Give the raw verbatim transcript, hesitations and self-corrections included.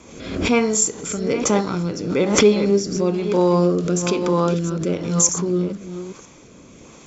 Hence, from that time onwards, when playing those volleyball, basketball and all that in school,